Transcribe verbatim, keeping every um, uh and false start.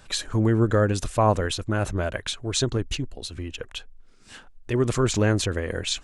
whom we regard as the fathers of mathematics, were simply pupils of Egypt. They were the first land surveyors,